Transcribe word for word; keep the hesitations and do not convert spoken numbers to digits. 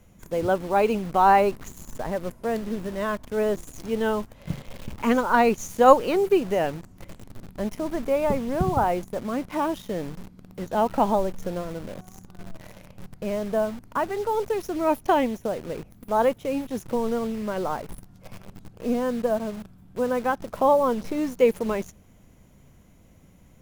They love riding bikes. I have a friend who's an actress, you know, and I so envy them until the day I realized that my passion is Alcoholics Anonymous. And uh, I've been going through some rough times lately. A lot of changes going on in my life. And uh, when I got the call on Tuesday for my